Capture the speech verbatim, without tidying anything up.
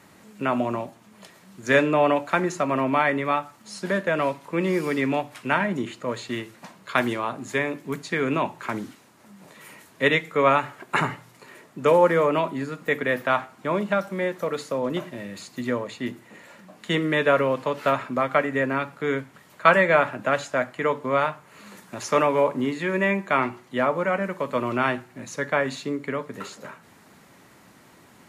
なもの。全能の神様の前にはすべての国々もないに等しい。神は全宇宙の神。エリックは同僚の譲ってくれたよんひゃくメートル走に出場し、金メダルを取ったばかりでなく、彼が出した記録はその後にじゅうねんかん破られることのない世界新記録でした。